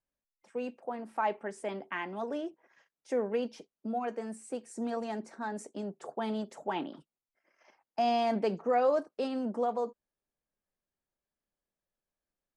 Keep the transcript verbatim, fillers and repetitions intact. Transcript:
three point five percent annually to reach more than six million tons in twenty twenty. And the growth in global